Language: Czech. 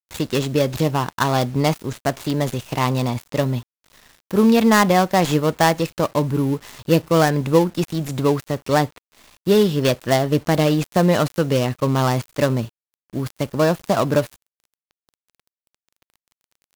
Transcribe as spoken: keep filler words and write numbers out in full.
při těžbě dřeva, ale dnes už patří mezi chráněné stromy. Průměrná délka života těchto obrů je kolem dva tisíce dvě stě let. Jejich větve vypadají sami o sobě jako malé stromy. Úsek vojovce obrovský.